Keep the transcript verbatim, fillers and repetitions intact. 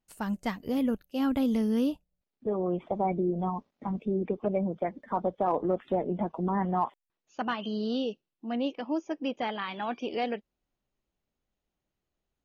ฟังจากเอื้อยลดแก้วได้เลยโดยสบายดีเนาะทั้งที่ทุกคนได้รู้จักข้าพเจ้าลดแก้วอินทกุมารเนาะสบายดีมื้อนี้ก็รู้สึกดีใจหลายเนาะที่เอื้อยลด